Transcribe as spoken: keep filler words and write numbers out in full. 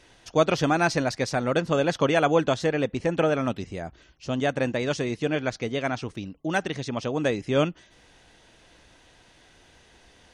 Cuatro semanas en las que San Lorenzo del Escorial ha vuelto a ser el epicentro de la noticia. Son ya treinta y dos ediciones las que llegan a su fin. Una trigésima segunda edición